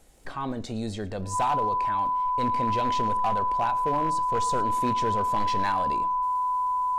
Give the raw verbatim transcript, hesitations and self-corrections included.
Common to use your Dubsado account in conjunction with other platforms for certain features or functionality.